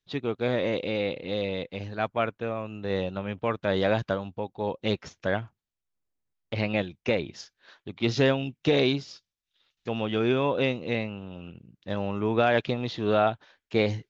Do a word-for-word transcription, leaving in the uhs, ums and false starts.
Sí, creo que eh, eh, eh, es la parte donde no me importa ya gastar un poco extra, es en el case. Yo quise un case, como yo vivo en, en, en un lugar aquí en mi ciudad que es